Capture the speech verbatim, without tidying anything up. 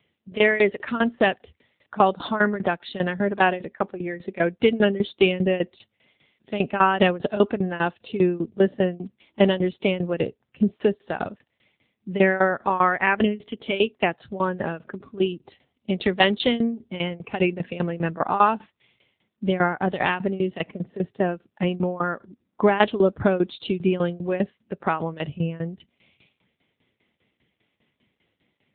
there is a concept called harm reduction. I heard about it a couple of years ago, didn't understand it. Thank God I was open enough to listen and understand what it consists of. There are avenues to take. That's one of complete intervention and cutting the family member off. There are other avenues that consist of a more gradual approach to dealing with the problem at hand.